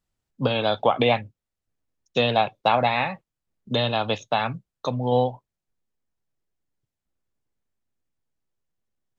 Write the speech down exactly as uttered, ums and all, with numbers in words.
B là quạ đen, C là táo đá, D là vẹt tám Congo.